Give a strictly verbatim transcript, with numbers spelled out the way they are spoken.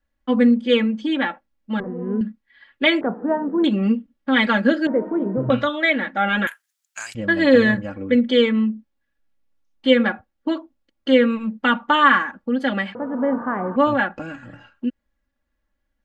เอาเป็นเกมที่แบบเหมือนเล่นกับเพื่อนผู้หญิงสมัยก่อนก็คือเด็กผู้หญิงทุกคนอือฮึต้องเล่นอ่ะตอนนั้นอ่ะอาเกมก็คืออะไรอันนี้ผมอยากรู้เลยเป็นเกมเกมแบบพวกเกมป้าป้าคุณรู้จักไหมก็จะเป็นขายพวกแบบป้าป้าเหรอ